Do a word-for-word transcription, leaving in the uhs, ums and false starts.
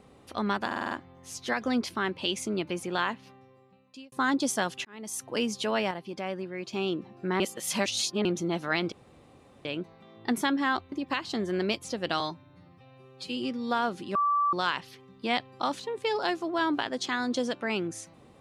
Or mother, struggling to find peace in your busy life? Do you find yourself trying to squeeze joy out of your daily routine, manage the search seems never ending, and somehow with your passions in the midst of it all? Do you love your life, yet often feel overwhelmed by the challenges it brings?